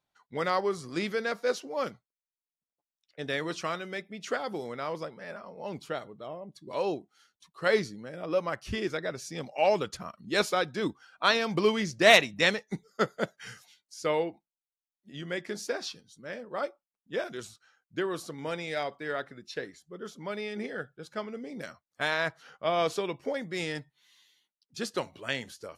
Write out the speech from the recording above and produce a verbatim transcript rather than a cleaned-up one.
when I was leaving F S one. And they were trying to make me travel. And I was like, man, I don't want to travel, dog. I'm too old, too crazy, man. I love my kids. I got to see them all the time. Yes, I do. I am Bluey's daddy, damn it. So you make concessions, man, right? Yeah, there's there was some money out there I could have chased, but there's some money in here that's coming to me now. Uh, uh, so the point being, just don't blame stuff,